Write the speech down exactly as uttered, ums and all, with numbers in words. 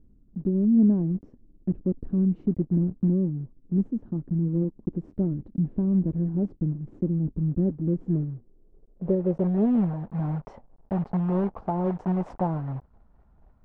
During the night, at what time she did not know, Missus Hockin awoke with a start and found that her husband was sitting up in bed listening. There was a moon that night, and no clouds in the sky.